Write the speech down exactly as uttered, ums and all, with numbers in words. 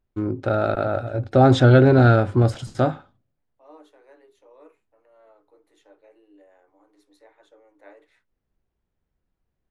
انت انت طبعا شغال هنا في مصر صح؟ اه، شغال اتش ار. انا كنت شغال مهندس مساحه، شبه ما انت عارف.